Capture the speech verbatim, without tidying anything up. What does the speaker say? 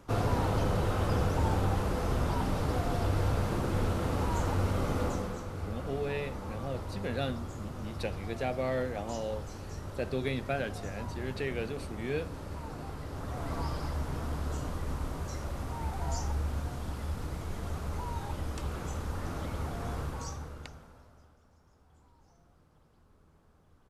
可能 O A， 然后基本上你你整一个加班，然后再多给你发点钱，其实这个就属于。